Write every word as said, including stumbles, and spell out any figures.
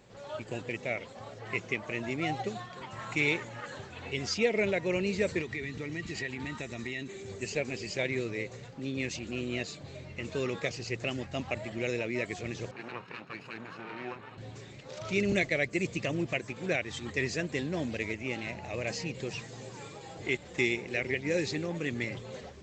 y concretar este emprendimiento que encierra en la Coronilla, pero que eventualmente se alimenta también de ser necesario de niños y niñas en todo lo que hace ese tramo tan particular de la vida que son esos primeros treinta y seis meses de vida. Tiene una característica muy particular, es interesante el nombre que tiene, Abracitos. Este, la realidad de ese nombre me,